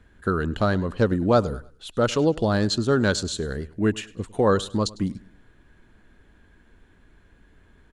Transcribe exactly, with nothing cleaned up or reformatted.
In time of heavy weather, special appliances are necessary, which, of course, must be